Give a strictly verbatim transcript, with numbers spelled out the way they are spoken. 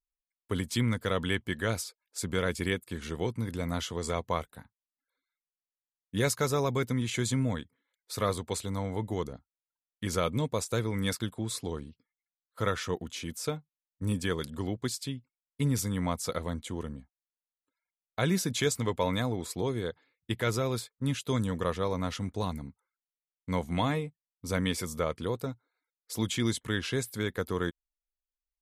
Полетим на корабле «Пегас» собирать редких животных для нашего зоопарка. Я сказал об этом еще зимой, сразу после Нового года, и заодно поставил несколько условий. Хорошо учиться, не делать глупостей и не заниматься авантюрами. Алиса честно выполняла условия, и, казалось, ничто не угрожало нашим планам. Но в мае, за месяц до отлета, случилось происшествие, которое